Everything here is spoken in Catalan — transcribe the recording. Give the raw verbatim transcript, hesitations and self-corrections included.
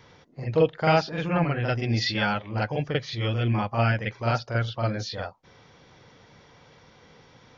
En tot cas, és una manera d'iniciar la confecció del mapa de clústers valencià.